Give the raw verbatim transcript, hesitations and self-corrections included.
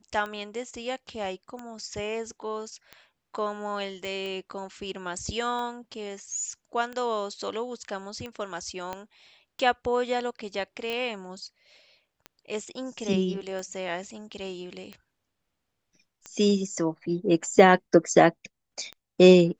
También decía que hay como sesgos, como el de confirmación, que es cuando solo buscamos información que apoya lo que ya creemos. Es Sí, increíble, o sea, es increíble. sí, Sofi, exacto, exacto.